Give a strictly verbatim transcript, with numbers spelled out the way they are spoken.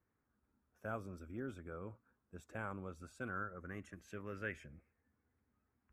Thousands of years ago, this town was the center of an ancient civilization.